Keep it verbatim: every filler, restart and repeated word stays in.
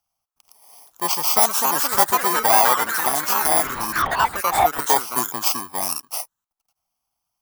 This assumption is typically valid in transplant medium access frequency range.